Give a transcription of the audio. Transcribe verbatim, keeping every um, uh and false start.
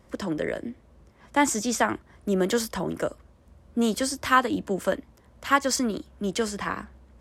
不同的人，但实际上你们就是同一个，你就是他的一部分，他就是你，你就是他。